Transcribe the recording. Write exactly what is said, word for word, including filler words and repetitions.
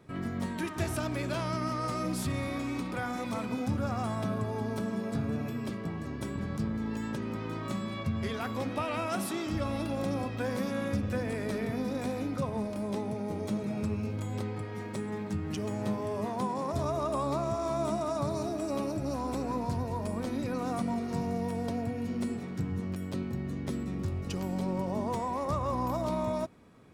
Tristeza me dan siempre amargura, y la comparación te tengo. Yo el amor, yo